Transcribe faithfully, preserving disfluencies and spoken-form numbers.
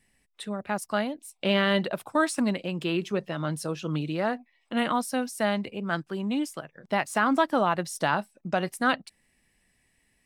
to our past clients. And of course, I'm going to engage with them on social media. And I also send a monthly newsletter. That sounds like a lot of stuff, but it's not